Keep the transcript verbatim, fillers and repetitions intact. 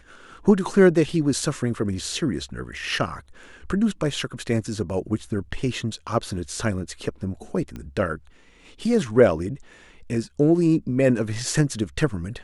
who declared that he was suffering from a serious nervous shock, produced by circumstances about which their patient's obstinate silence kept them quite in the dark. He has rallied, as only men of his sensitive temperament